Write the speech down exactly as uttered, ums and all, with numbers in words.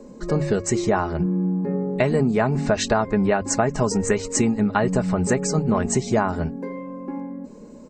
achtundvierzig Jahren. Ellen Young verstarb im Jahr zweitausendsechzehn im Alter von sechsundneunzig Jahren.